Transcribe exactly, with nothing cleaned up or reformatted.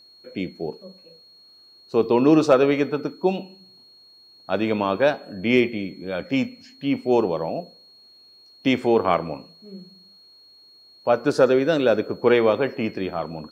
D four. So தொண்ணூறு சதவிகிதத்துக்கும் அதிகமாக DID D D four வரும், டி ஃபோர் ஹார்மோன். பத்து சதவீதம் இல்லை அதுக்கு குறைவாக டி த்ரீ ஹார்மோன்.